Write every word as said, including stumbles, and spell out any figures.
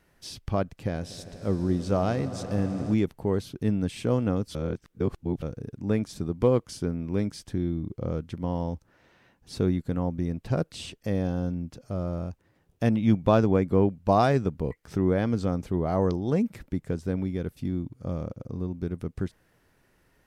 podcast uh, resides, and we, of course, in the show notes, uh, uh, links to the books and links to uh, Jamal, so you can all be in touch. And uh, and you, by the way, go buy the book through Amazon through our link, because then we get a few uh, a little bit of a percentage